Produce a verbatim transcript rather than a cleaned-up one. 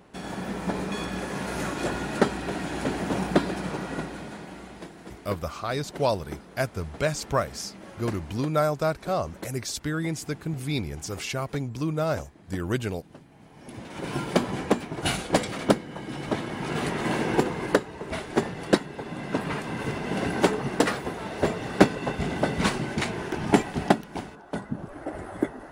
Of the highest quality at the best price. Go to Blue Nile dot com and experience the convenience of shopping Blue Nile, the original.